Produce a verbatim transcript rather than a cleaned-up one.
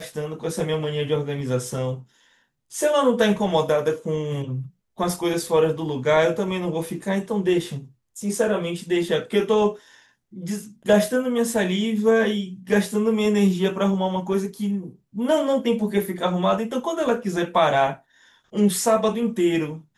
gastando com essa minha mania de organização. Se ela não tá incomodada com, com as coisas fora do lugar, eu também não vou ficar, então deixa. Sinceramente, deixa. Porque eu tô des- gastando minha saliva e gastando minha energia para arrumar uma coisa que não, não tem por que ficar arrumada. Então, quando ela quiser parar um sábado inteiro